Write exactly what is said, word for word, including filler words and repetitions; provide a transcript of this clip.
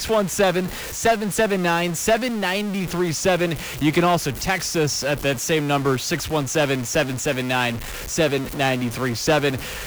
six one seven, seven seven nine, seven nine three seven. You can also text us at that same number, six one seven, seven seven nine, seven nine three seven.